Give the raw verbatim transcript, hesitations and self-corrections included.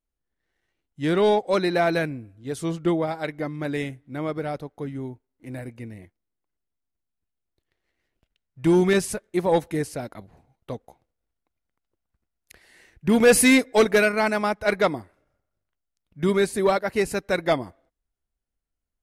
yeroo ol ilaalan Yesuus duwwaa argan malee nama biraa tokkoyyuu hin argine. Duumessa ifa of keessaa qabu tokko. Duumessi ol gararraa namaatti argama. Duumessi waaqa keessatti argama.